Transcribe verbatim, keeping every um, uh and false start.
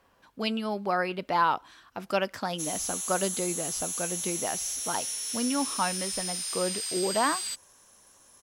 When you're worried about, I've got to clean this, I've got to do this, I've got to do this. Like when your home is in a good order,